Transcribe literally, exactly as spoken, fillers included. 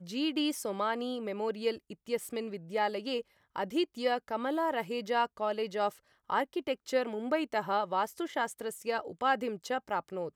G D Somani memorial इत्यस्मिन् विद्यालये अधीत्य Kamala Raheja college of architecture, मुम्बईतः वास्तुशास्त्रस्य उपाधिं च प्राप्नोत्।